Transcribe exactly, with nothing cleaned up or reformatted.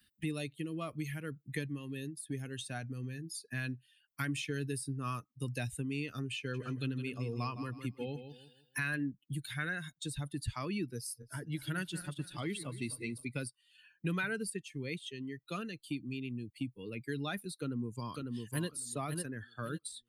be like, you know what, we had our good moments, we had our sad moments, and I'm sure this is not the death of me. I'm sure, sure I'm going to meet a lot, lot more people. people. And you kind of just have to tell you this. You kind of just have to tell yourself these things, because no matter the situation, you're going to keep meeting new people. Like, your life is going to move on. Gonna move and on. it sucks and it, and it hurts.